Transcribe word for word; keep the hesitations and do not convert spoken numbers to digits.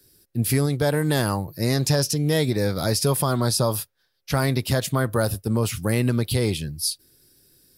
and feeling better now and testing negative, I still find myself trying to catch my breath at the most random occasions.